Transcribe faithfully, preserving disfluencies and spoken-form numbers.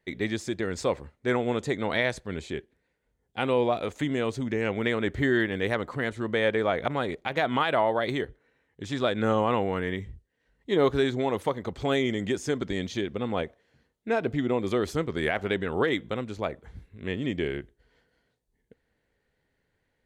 They, they just sit there and suffer. They don't want to take no aspirin or shit. I know a lot of females who, damn, when they on their period and they having cramps real bad, they like, I'm like, I got Midol right here. And she's like, no, I don't want any. You know, because they just want to fucking complain and get sympathy and shit. But I'm like, not that people don't deserve sympathy after they've been raped, but I'm just like, man, you need to